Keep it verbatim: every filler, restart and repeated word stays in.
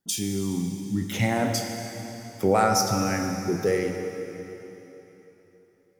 to recant the last time that they